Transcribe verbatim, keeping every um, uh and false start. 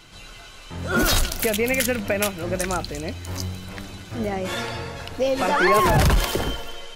Que tiene que ser penoso que te maten, ¿eh? Ya es. Partida.